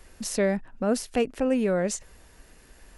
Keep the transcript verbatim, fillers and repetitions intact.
Sir, most faithfully yours,